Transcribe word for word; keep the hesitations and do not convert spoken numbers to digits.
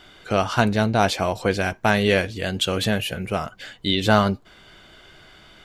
可汉江大桥会在半夜沿轴线旋转，以让